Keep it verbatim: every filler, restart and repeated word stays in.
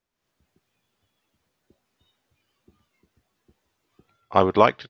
I would like to